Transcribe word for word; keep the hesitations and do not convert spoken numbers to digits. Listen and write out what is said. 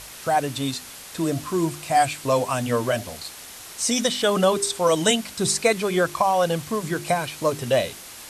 strategies to improve cash flow on your rentals. See the show notes for a link to schedule your call and improve your cash flow today.